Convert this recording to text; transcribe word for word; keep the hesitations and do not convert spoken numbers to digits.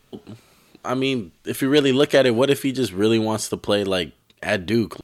I mean, if you really look at it, what if he just really wants to play like at Duke?